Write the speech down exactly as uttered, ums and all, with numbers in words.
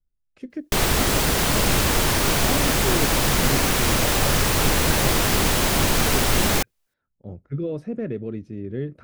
큐큐. 어 그거 세 배 레버리지를